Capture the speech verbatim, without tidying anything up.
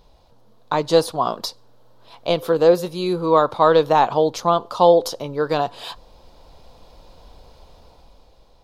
I just won't. And for those of you who are part of that whole Trump cult and you're going to...